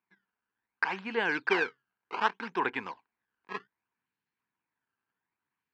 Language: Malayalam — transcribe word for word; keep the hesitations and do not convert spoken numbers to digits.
കയ്യിലെ അഴുക്ക് ഷർട്ടിൽ തുടയ്ക്കുന്നോ?